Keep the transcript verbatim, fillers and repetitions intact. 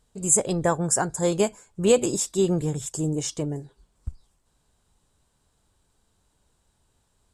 dieser Änderungsanträge werde ich gegen die Richtlinie stimmen.